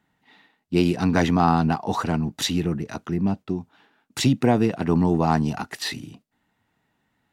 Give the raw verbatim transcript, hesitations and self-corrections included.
Její angažmá na ochranu přírody a klimatu, přípravy a domlouvání akcí.